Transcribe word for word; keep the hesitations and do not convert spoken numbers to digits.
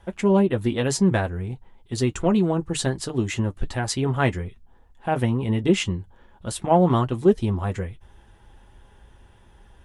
Electrolyte of the Edison battery is a twenty-one percent solution of potassium hydrate, having, in addition, a small amount of lithium hydrate.